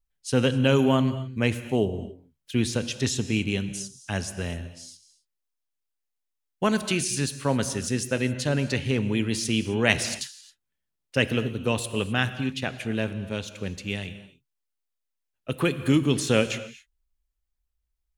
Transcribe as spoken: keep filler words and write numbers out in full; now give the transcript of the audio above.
so that no one may fall through such disobedience as theirs. One of Jesus' promises is that in turning to him we receive rest. Take a look at the Gospel of Matthew, chapter eleven, verse twenty-eight. A quick Google search